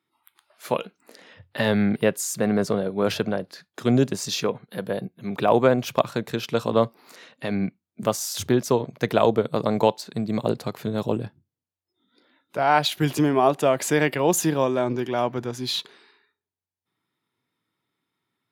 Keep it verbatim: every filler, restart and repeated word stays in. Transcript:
Voll. Ähm, jetzt, wenn man so eine Worship Night gründet, das ist ja eben im Glauben entsprechend christlich, oder? Ähm, was spielt so der Glaube an Gott in deinem Alltag für eine Rolle? Das spielt in meinem Alltag sehr eine grosse Rolle und ich glaube, das ist